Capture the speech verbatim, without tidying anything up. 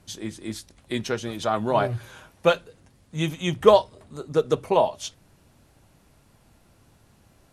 is, is interesting in its own right. Mm. But you've, you've got the, the, the plot.